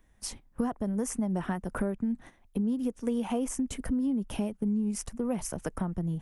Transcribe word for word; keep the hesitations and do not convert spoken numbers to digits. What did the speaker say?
who had been listening behind the curtain, immediately hastened to communicate the news to the rest of the company.